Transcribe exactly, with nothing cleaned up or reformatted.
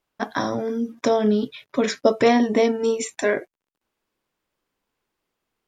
a un Tony por su papel de míster